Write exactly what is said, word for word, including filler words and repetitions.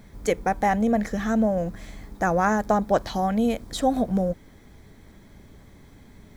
เจ็บแป๊บๆนี่มันคือห้าโมงแต่ว่าตอนปวดท้องนี่ช่วงหกโมง